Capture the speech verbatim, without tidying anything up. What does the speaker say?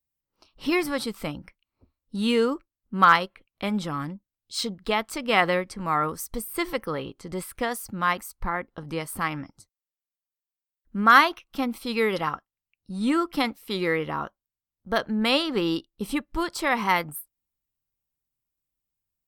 Here's what you think. You, Mike, and John should get together tomorrow specifically to discuss Mike's part of the assignment. Mike can figure it out. You can figure it out. But maybe if you put your heads